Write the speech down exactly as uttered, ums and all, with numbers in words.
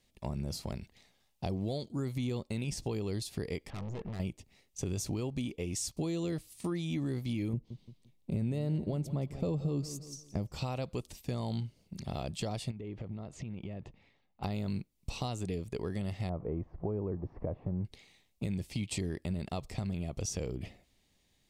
on this one. I won't reveal any spoilers for It Comes at Night, so this will be a spoiler-free review. And then once my co-hosts have caught up with the film, uh, Josh and Dave have not seen it yet, I am positive that we're going to have a spoiler discussion in the future in an upcoming episode.